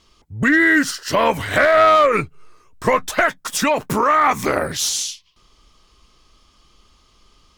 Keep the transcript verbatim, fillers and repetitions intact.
Beasts of hell! Protect your brothers!